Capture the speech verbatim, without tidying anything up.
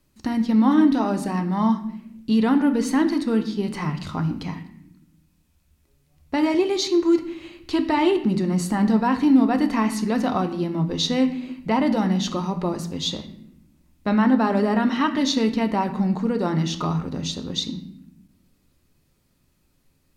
گفتند که ما هم تا آذر ماه ایران رو به سمت ترکیه ترک خواهیم کرد. و دلیلش این بود که بعید می‌دونستند تا وقتی نوبت تحصیلات عالی ما بشه در دانشگاه‌ها باز بشه و من و برادرم حق شرکت در کنکور دانشگاه رو داشته باشیم.